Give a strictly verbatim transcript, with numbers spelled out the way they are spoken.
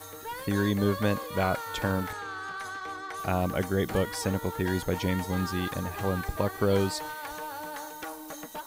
theory movement that turned um, a great book, Cynical Theories by James Lindsay and Helen Pluckrose.